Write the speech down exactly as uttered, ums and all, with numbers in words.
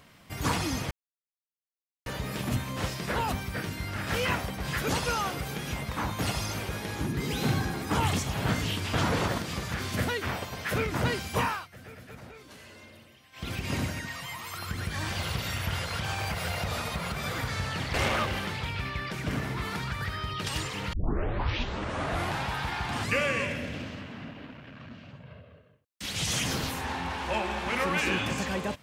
戦いだ。